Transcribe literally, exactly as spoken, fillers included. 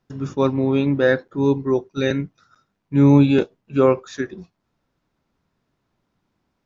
before moving back to Brooklyn, New York City.